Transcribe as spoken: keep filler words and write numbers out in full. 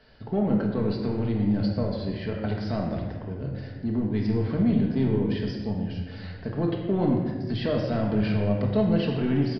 Знакомый, который с того времени остался еще, Александр такой, да, не будем говорить его фамилию, ты его сейчас вспомнишь. Так вот, он сначала сам пришел, а потом начал приводить